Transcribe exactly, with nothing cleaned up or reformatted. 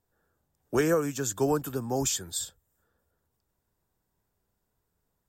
Where are you just going through the motions?